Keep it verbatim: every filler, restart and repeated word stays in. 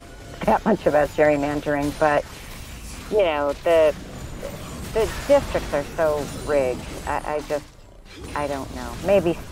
that much about gerrymandering, but, you know, the the districts are so rigged. I, I just, I don't know. Maybe